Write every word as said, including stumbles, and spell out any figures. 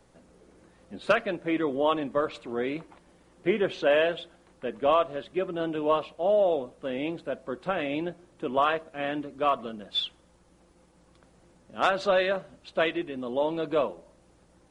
In Second Peter one in verse three, Peter says that God has given unto us all things that pertain to life and godliness. Isaiah stated in the long ago